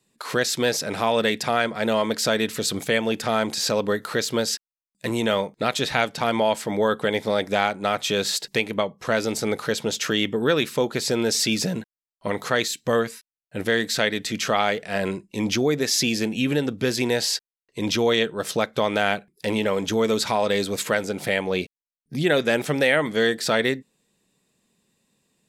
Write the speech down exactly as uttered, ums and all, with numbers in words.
Christmas and holiday time. I know I'm excited for some family time to celebrate Christmas. And, you know, not just have time off from work or anything like that, not just think about presents and the Christmas tree, but really focus in this season on Christ's birth. And very excited to try and enjoy this season, even in the busyness, enjoy it, reflect on that, and, you know, enjoy those holidays with friends and family. You know, then from there, I'm very excited